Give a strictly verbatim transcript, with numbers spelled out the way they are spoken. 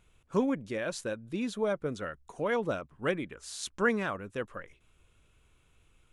Who would guess that these weapons are coiled up, ready to spring out at their prey?